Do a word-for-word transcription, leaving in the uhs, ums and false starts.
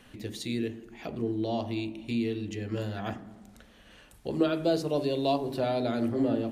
في تفسيره حبل الله هي الجماعة. وابن عباس رضي الله تعالى عنهما